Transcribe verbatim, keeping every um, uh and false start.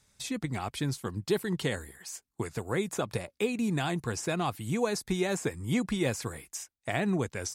Shipping options from different carriers with rates up to eighty-nine percent off U S P S and U P S rates. And with the